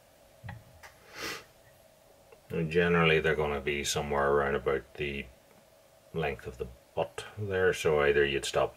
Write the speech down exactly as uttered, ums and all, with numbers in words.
Generally they're going to be somewhere around about the length of the butt there, so either you'd stop